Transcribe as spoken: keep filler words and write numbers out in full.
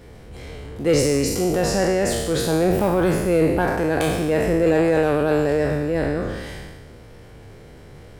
de distintas áreas, pues también favorece en parte la conciliación de la vida laboral y la vida familiar, ¿no?